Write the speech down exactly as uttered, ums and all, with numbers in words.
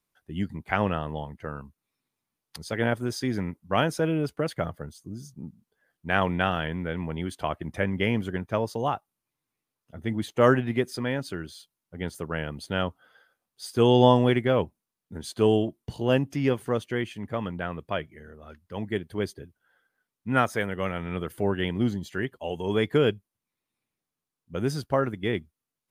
that you can count on long term. The second half of this season, Brian said it at his press conference. This is now nine. Then when he was talking, ten games are going to tell us a lot. I think we started to get some answers against the Rams. Now, still a long way to go. There's still plenty of frustration coming down the pike here. Like, don't get it twisted. I'm not saying they're going on another four-game losing streak, although they could. But this is part of the gig.